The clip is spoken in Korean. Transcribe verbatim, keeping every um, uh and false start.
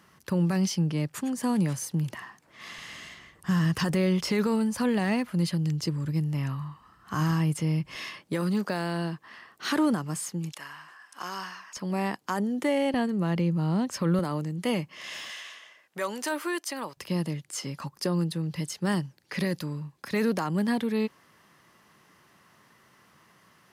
동방신기의 풍선이었습니다. 아, 다들 즐거운 설날 보내셨는지 모르겠네요. 아, 이제 연휴가 하루 남았습니다. 아, 정말 안 돼라는 말이 막 절로 나오는데 명절 후유증을 어떻게 해야 될지 걱정은 좀 되지만 그래도 그래도 남은 하루를